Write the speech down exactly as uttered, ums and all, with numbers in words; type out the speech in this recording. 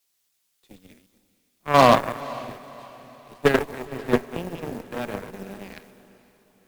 to you. Oh, is there, is there anything better than that?